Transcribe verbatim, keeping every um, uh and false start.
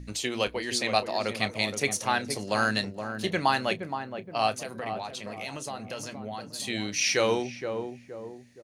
to like what you're saying about the auto campaign, it takes time to learn, and keep in mind, like, uh, to everybody watching, like Amazon doesn't want to show